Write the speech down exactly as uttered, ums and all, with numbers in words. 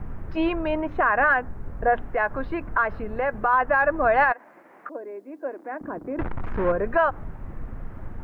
ची मिन शारांत रस्त्या कुशीक आशिल्ले बाजार म्हळ्यार खरेदी करप्यां खातीर स्वर्ग.